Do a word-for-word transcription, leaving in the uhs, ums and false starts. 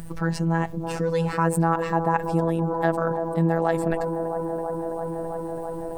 a person that truly has not had that feeling ever in their life when it comes